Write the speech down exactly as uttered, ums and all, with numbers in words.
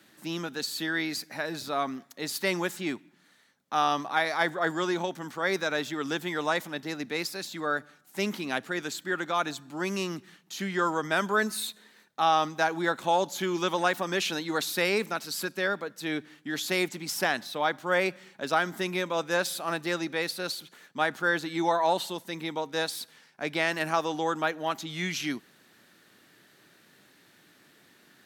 theme of this series has um, is staying with you. Um, I, I, I really hope and pray that as you are living your life on a daily basis, you are thinking. I pray the Spirit of God is bringing to your remembrance um, that we are called to live a life on mission, that you are saved, not to sit there, but to you're saved to be sent. So I pray, as I'm thinking about this on a daily basis, my prayer is that you are also thinking about this again and how the Lord might want to use you.